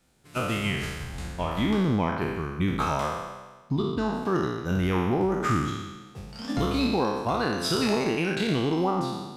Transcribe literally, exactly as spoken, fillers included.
of the year. Are you in the market for a new car? Look no further than the Aurora Cruiser. Looking for a fun and silly way to entertain the little ones?